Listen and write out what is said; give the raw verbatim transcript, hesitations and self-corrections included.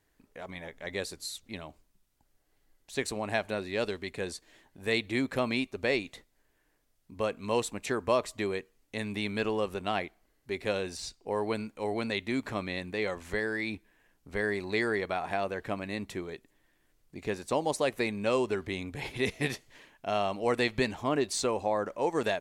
I mean, I, I guess it's, you know, six of one, half dozen of the other, because they do come eat the bait, but most mature bucks do it in the middle of the night because, or when, or when they do come in, they are very, very leery about how they're coming into it because it's almost like they know they're being baited um, or they've been hunted so hard over that